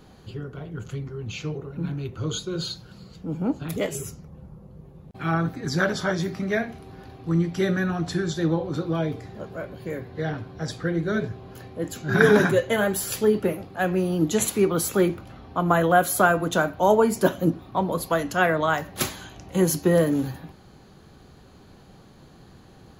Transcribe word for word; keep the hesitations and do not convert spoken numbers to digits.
Hear about your finger and shoulder, and I may post this. Mm-hmm. Thank yes. you. Uh, is that as high as you can get? When you came in on Tuesday, what was it like? Right here. Yeah, that's pretty good. It's really good, and I'm sleeping. I mean, just to be able to sleep on my left side, which I've always done almost my entire life, has been